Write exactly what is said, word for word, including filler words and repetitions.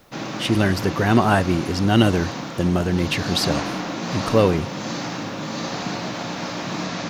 she learns that Grandma Ivy is none other than Mother Nature herself. And Chloe